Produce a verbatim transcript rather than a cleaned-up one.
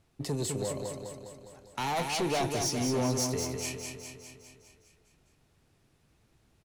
to this world. I actually got to see you on stage.